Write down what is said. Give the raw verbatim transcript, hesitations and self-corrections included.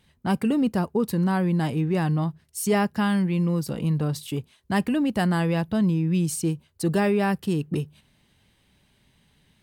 na kilomita otu narị na iri anọ si aka nri n'ụzọ Indọstrị, na kilomita narị atọ na iri ise tụgharịa aka ekpe.